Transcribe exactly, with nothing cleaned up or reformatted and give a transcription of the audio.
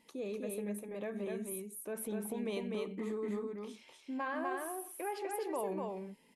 que aí vai ser minha primeira vez. Tô assim, com medo, juro. Mas eu acho que vai ser bom.